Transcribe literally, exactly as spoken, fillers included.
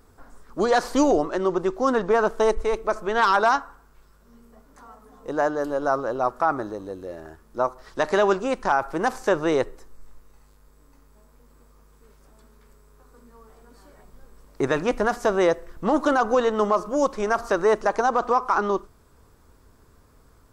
ويأسيوم انه بده يكون البيض الثيت هيك بس بناء على الارقام. لكن لو لقيتها في نفس الريت، اذا لقيتها نفس الريت ممكن اقول انه مضبوط هي نفس الريت، لكن انا بتوقع انه